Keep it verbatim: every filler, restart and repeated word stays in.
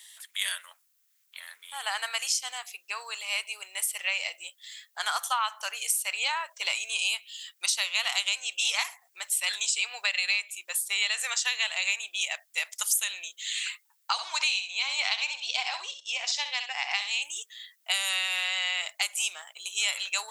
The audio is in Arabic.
بيانو يعني. لا لا انا ماليش انا في الجو الهادي والناس الرايقه دي. انا اطلع على الطريق السريع تلاقيني ايه مشغله اغاني بيئه، ما تسالنيش ايه مبرراتي، بس هي لازم اشغل اغاني بيئه بتفصلني، او مودين، يا هي اغاني بيئه قوي يا اشغل بقى اغاني آه قديمه اللي هي الجو